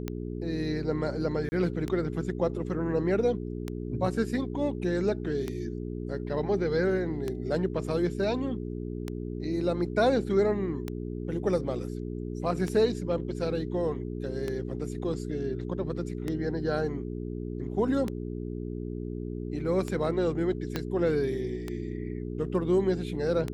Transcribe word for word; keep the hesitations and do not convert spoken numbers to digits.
Eh, la, la mayoría de las películas de fase cuatro fueron una mierda. Fase cinco, que es la que acabamos de ver en, en el año pasado y este año, y la mitad estuvieron películas malas. Fase seis va a empezar ahí con eh, Fantásticos, eh, los Cuatro Fantásticos, que viene ya en, en julio, y luego se van en dos mil veintiséis con la de Doctor Doom y esa chingadera.